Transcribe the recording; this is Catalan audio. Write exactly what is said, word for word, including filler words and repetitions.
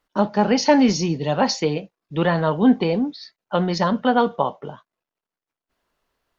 El carrer Sant Isidre va ser, durant algun temps, el més ample del poble.